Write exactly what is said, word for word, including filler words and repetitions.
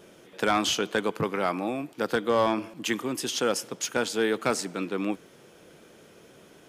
transzy tego programu. Dlatego dziękując jeszcze raz, to przy każdej okazji będę mówił,